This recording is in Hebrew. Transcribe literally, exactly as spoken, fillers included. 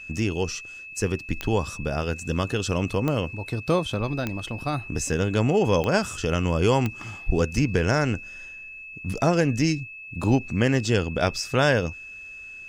די, ראש צוות פיתוח בארץ דה מרקר. שלום תומר. בוקר טוב, שלום דני, מה שלומך? בסדר גמור, והאורח שלנו היום הוא עדי בלן, אר אנד די Group Manager באפס פלייר.